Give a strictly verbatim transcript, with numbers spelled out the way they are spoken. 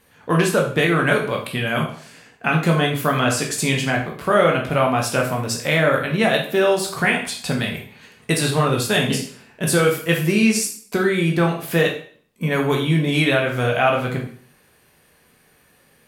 or just a bigger notebook, you know. I'm coming from a sixteen-inch MacBook Pro, and I put all my stuff on this Air, and yeah, it feels cramped to me. It's just one of those things. Yeah. And so if, if these three don't fit, you know, what you need out of a out of a